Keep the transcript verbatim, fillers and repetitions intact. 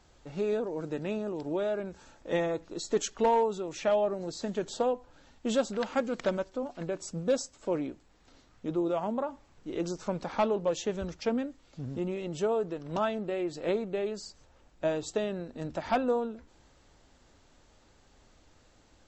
hair or the nail or wearing uh, stitched clothes or showering with scented soap. You just do Hajj al-Tamattu, and that's best for you. You do the Umrah, you exit from Tahallul by shaving or trimming, mm-hmm. then you enjoy the nine days, eight days, uh, staying in Tahallul,